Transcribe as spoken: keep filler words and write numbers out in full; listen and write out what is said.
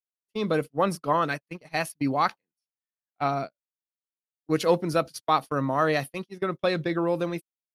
team, but if one's gone, I think it has to be Watkins, uh, which opens up the spot for Amari. I think he's gonna play a bigger role than we